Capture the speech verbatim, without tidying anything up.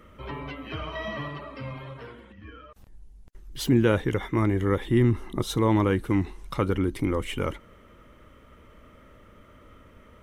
Bismillahirrahmanirrahim. Assalomu alaykum, qadrli tinglovchilar.